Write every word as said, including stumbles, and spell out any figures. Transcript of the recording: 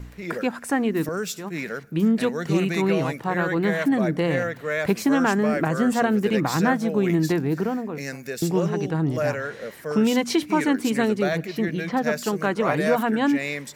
크게 확산이 되고 있죠. 민족 대이동의 여파라고는 하는데 백신을 맞은, 맞은 사람들이 많아지고 있는데 왜 그러는 걸까 궁금하기도 합니다. 국민의 칠십 퍼센트 이상이 지금 백신 이 차 접종까지 완료하면